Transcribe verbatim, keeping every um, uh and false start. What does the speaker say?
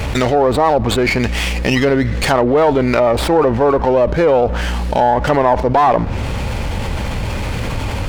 in the horizontal position, and you're going to be kind of welding uh, sort of vertical uphill uh, coming off the bottom.